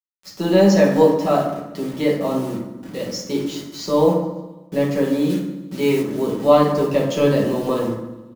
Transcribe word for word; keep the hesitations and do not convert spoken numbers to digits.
Students have worked hard to get on that stage, so naturally they would want to capture that moment.